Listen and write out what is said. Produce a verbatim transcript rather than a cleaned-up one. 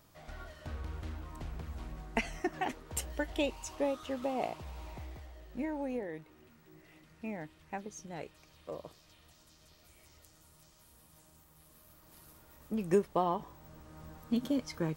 Tipper can't scratch your back. You're weird. Here, have a snake. Oh. You goofball. He can't scratch